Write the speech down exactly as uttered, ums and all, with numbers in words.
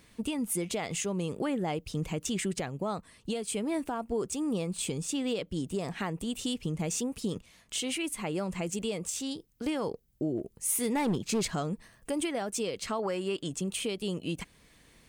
电子展说明未来平台技术展望，也全面发布今年全系列笔电和 D T 平台新品，持续采用台积电七、六、五、四奈米制程。根据了解，超微也已经确定与台